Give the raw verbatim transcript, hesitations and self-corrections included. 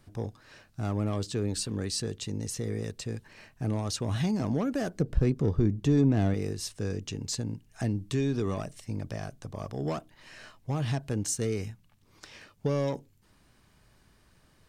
Uh, when I was doing some research in this area to analyse, well, hang on, what about the people who do marry as virgins and, and do the right thing about the Bible? What what happens there? Well,